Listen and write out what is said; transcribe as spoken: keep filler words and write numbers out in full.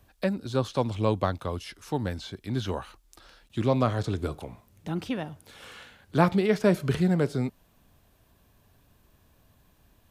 en zelfstandig loopbaancoach voor mensen in de zorg. Jolanda, hartelijk welkom. Dank je wel. Laat me eerst even beginnen met een